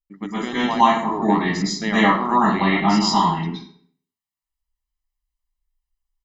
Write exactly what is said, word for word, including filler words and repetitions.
with good life recordings. They are currently unsigned.